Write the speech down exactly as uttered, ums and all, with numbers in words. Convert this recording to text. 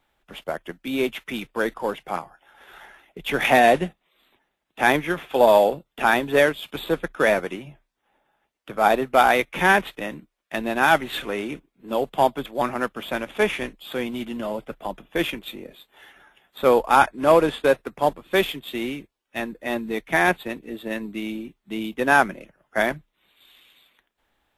perspective. B H P, brake horsepower. It's your head times your flow times their specific gravity divided by a constant, and then obviously no pump is one hundred percent efficient, so you need to know what the pump efficiency is. So uh, notice that the pump efficiency and, and the constant is in the, the denominator, okay?